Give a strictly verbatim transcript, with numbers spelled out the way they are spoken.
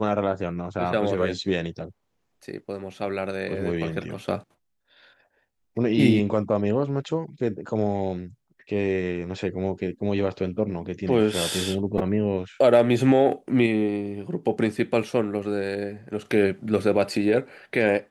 buena relación, ¿no? O sea, os lleváis bien y tal. Sí, podemos hablar de, Pues de muy bien, cualquier tío. cosa. Bueno, y en Y cuanto a amigos, macho, que como que no sé, cómo que cómo llevas tu entorno, ¿qué tienes? O sea, ¿tienes un pues grupo de amigos? ahora mismo mi grupo principal son los de los que los de bachiller, que